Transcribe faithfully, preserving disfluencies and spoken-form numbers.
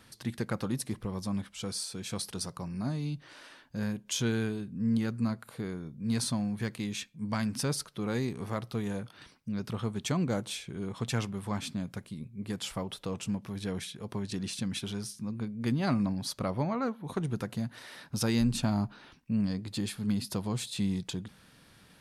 stricte katolickich prowadzonych przez siostry zakonne i czy jednak nie są w jakiejś bańce, z której warto je trochę wyciągać, chociażby właśnie taki Gierschwald, to o czym opowiedzieliście, myślę, że jest no, genialną sprawą, ale choćby takie zajęcia gdzieś w miejscowości, czy